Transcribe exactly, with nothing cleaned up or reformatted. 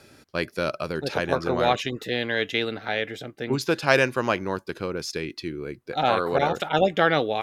like the other like tight ends in Washington or a Jalen Hyatt or something. Who's the tight end from like North Dakota State too? Like the, uh, or Kraft. I like Darnell